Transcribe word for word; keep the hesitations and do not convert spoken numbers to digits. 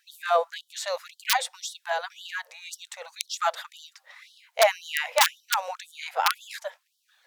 jou dat je zelf voor de kruis moest bellen. Maar ja, die is natuurlijk in zwart gebied. En ja, ja, nou moet ik je even aflichten.